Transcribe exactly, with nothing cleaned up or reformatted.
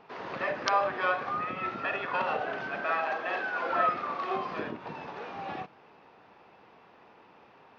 Next challenger is Teddy Hall, about a length away from Wolfson.